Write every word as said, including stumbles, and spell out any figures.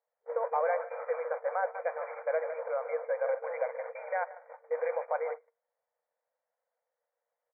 Habrá quince mesas temáticas, nos visitará el ministro de Ambiente de la República Argentina, tendremos paneles